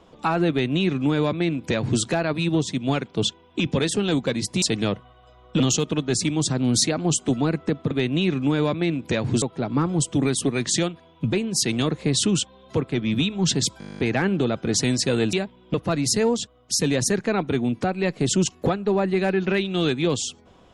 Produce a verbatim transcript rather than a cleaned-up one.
ha de venir nuevamente a juzgar a vivos y muertos. Y por eso en la Eucaristía, Señor, nosotros decimos, anunciamos tu muerte por venir nuevamente a juzgar, proclamamos tu resurrección. Ven, Señor Jesús, porque vivimos esperando la presencia del día. Los fariseos se le acercan a preguntarle a Jesús, ¿cuándo va a llegar el reino de Dios?